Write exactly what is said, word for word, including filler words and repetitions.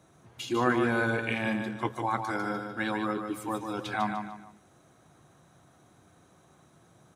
Peoria and Oquawka Railroad before the town.